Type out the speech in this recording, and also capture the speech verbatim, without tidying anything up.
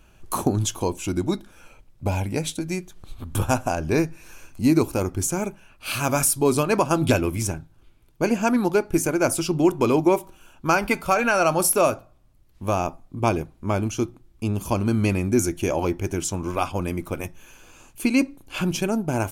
کنجکاو شده بود، برگشت و دید بله یه دختر و پسر هوسبازانه با هم گلاویزن. ولی همین موقع پسر دستاشو برد بالا و گفت من که کاری ندارم استاد. و بله معلوم شد این خانم منندزه که آقای پترسون رو رها نمی‌کنه. فیلیپ همچنان